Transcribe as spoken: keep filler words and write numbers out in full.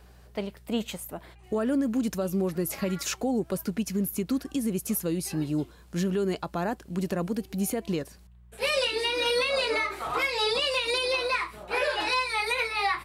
электричество. У Алены будет возможность ходить в школу, поступить в институт и завести свою семью. Вживленный аппарат будет работать пятьдесят лет.